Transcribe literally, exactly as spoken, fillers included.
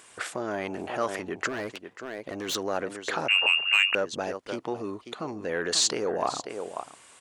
fine and healthy to drink, and there's a lot of cop up by people who come there to stay a while.